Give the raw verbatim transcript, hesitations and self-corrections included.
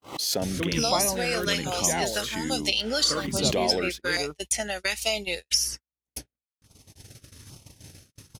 some so games. Los Realejos is the home of the English language newspaper, the Tenerife News.